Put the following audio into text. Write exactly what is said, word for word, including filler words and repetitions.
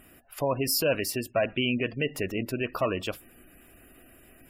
for his services by being admitted into the College of